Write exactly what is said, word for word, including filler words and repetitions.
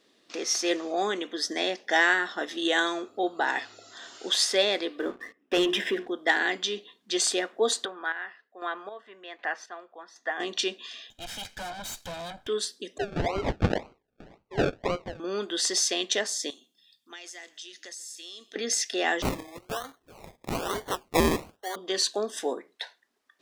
descer no ônibus, né, carro, avião ou barco. O cérebro tem dificuldade de se acostumar com a movimentação constante e ficamos tontos e com todo mundo se sente assim. Mas a dica simples que ajuda o desconforto.